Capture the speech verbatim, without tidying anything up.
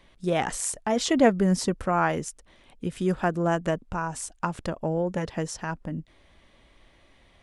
Yes, I should have been surprised if you had let that pass after all that has happened.